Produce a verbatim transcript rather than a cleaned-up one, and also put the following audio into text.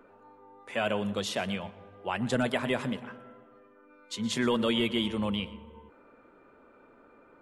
폐하러 온 것이 아니요 완전하게 하려 함이라. 진실로 너희에게 이르노니